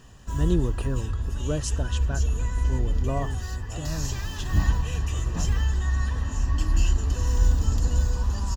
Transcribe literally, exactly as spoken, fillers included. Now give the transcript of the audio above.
Many were killed, with the rest dashed back and forward, laughing, staring at each other.